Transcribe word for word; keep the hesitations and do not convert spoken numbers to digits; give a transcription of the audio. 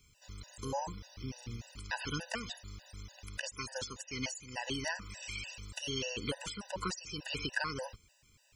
o hacerlo tanto. Estas dos opciones en la vida que lo puse un poco así simplificado,